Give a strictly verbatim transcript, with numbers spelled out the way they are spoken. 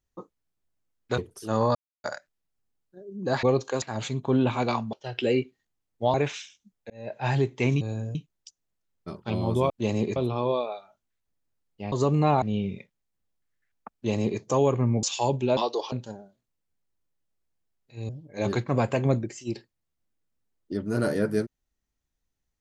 ده اللي هو ده برودكاست عارفين كل حاجة عن بعض، هتلاقي معرف أهل التاني. اه الموضوع صح. يعني اللي هو يعني معظمنا يعني يعني اتطور من أصحاب لبعض، وحتى علاقتنا بقت أجمد بكتير. يا ابني انا اياد يا